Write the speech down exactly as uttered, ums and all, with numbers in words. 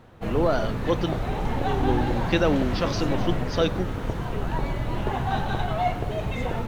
اللي هو قاتل وكده وشخص المفروض سايكو.